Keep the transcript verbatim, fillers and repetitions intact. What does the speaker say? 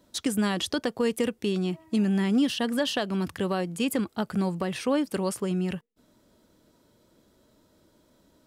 Знают, что такое терпение. Именно они шаг за шагом открывают детям окно в большой взрослый мир.